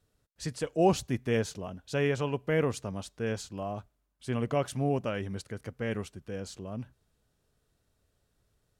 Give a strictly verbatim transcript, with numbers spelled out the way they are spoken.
Sitten se osti Teslan. Se ei edes ollut perustamassa Teslaa. Siinä oli kaksi muuta ihmistä, jotka perusti Teslan.